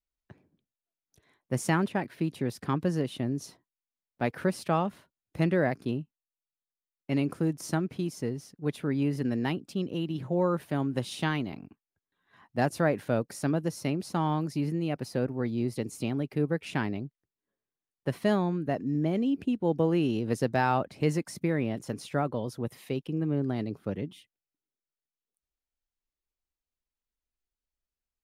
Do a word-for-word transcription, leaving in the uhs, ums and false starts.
The soundtrack features compositions by Krzysztof Penderecki and includes some pieces which were used in the nineteen eighty horror film The Shining. That's right, folks. Some of the same songs used in the episode were used in Stanley Kubrick's Shining, the film that many people believe is about his experience and struggles with faking the moon landing footage.